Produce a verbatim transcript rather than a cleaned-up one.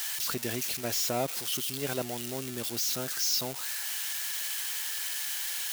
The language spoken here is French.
Frédéric Massat pour soutenir l'amendement numéro cinq cent